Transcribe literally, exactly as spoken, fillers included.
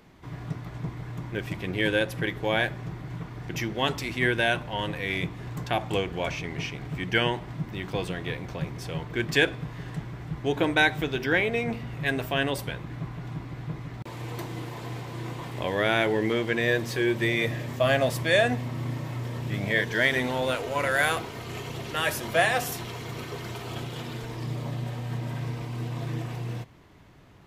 I don't know if you can hear that, it's pretty quiet. But you want to hear that on a top-load washing machine. If you don't, your clothes aren't getting clean. So good tip. We'll come back for the draining and the final spin. All right, we're moving into the final spin. You can hear it draining all that water out nice and fast.